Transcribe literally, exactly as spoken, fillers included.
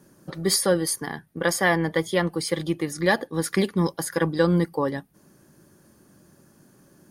Бессовестная, – бросая на Татьянку сердитый взгляд, воскликнул оскорбленный Коля.